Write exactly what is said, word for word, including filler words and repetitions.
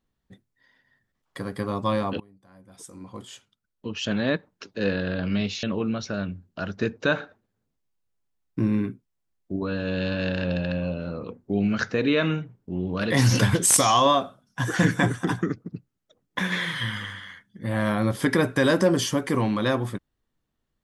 كده كده هضيع بوينت عادي احسن ما اخدش. اوبشنات، آه ماشي، نقول مثلا ارتيتا امم و ومختاريان واليكس انت سانشيز. صعبة. يعني انا الفكرة التلاتة مش فاكر هم لعبوا في